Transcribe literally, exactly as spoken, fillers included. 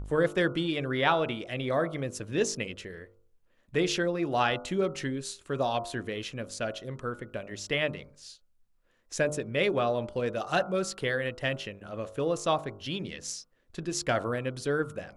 For if there be in reality any arguments of this nature, they surely lie too abstruse for the observation of such imperfect understandings, since it may well employ the utmost care and attention of a philosophic genius to discover and observe them.